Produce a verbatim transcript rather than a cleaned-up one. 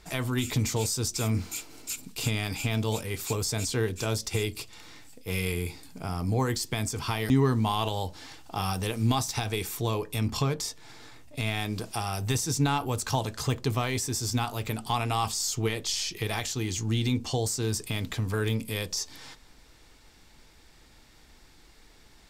every control system can handle a flow sensor. It does take a uh, more expensive, higher, newer model uh, that it must have a flow input. And uh, this is not what's called a click device. This is not like an on and off switch. It actually is reading pulses and converting it